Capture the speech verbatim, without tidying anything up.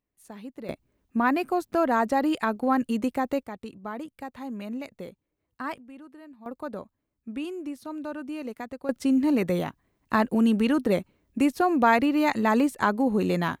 ᱥᱟᱹᱦᱤᱛ ᱨᱮ ᱢᱟᱱᱮᱠᱥᱚ ᱫᱚ ᱨᱟᱡᱽᱟᱹᱨᱤ ᱟᱹᱜᱩᱣᱟᱹᱱ ᱤᱫᱤᱠᱟᱛᱮ ᱠᱟᱴᱤᱪ ᱵᱟᱹᱲᱤᱡ ᱠᱟᱛᱷᱟᱭ ᱢᱮᱱ ᱞᱮᱫ ᱛᱮ ᱟᱡ ᱵᱤᱨᱩᱫᱽ ᱨᱮᱱ ᱦᱚᱲ ᱠᱚᱫᱚ ᱵᱤᱱ ᱫᱤᱥᱚᱢ ᱫᱚᱨᱚᱫᱤᱭᱟᱹ ᱞᱮᱠᱟᱛᱮᱠᱚ ᱪᱤᱱᱦᱟᱹ ᱞᱮᱫᱮᱭᱟ ᱟᱨ ᱩᱱᱤ ᱵᱤᱨᱩᱫᱽ ᱨᱮ ᱫᱤᱥᱚᱢ ᱵᱟᱹᱭᱨᱤ ᱨᱮᱭᱟᱜ ᱞᱟᱹᱞᱤᱥ ᱟᱹᱜᱩ ᱦᱩᱭ ᱞᱮᱱᱟ ᱾